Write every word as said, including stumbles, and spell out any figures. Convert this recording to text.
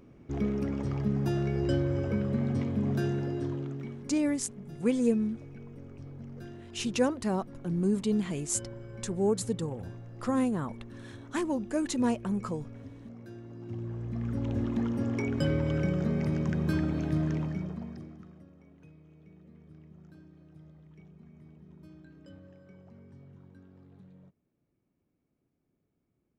Dearest William. She jumped up and moved in haste towards the door, crying out, I will go to my uncle.